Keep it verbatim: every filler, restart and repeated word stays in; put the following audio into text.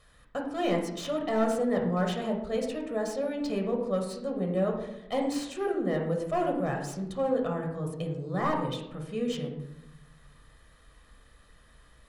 A glance showed Allison that Marcia had placed her dresser and table close to the window and strewn them with photographs and toilet articles in lavish profusion.